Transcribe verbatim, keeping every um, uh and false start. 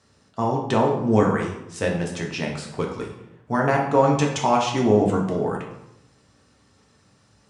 "Oh, don't worry," said Mister Jenks quickly. "We're not going to toss you overboard."